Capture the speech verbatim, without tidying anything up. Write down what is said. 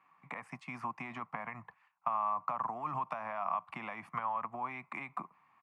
एक ऐसी चीज़ होती है जो पेरेंट का रोल होता है आपकी लाइफ में, और वो एक एक